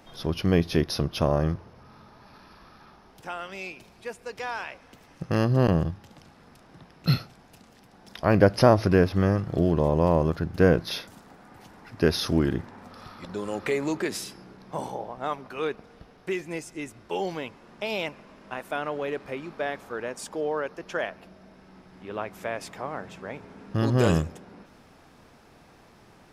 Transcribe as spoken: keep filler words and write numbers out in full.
So which may take some time. Tommy, just the guy. Mm-hmm. I ain't got time for this, man. Oh la la, look at that. Look at that, sweetie. You doing okay, Lucas? Oh, I'm good. Business is booming. And I found a way to pay you back for that score at the track. You like fast cars, right? Mm-hmm. Who doesn't?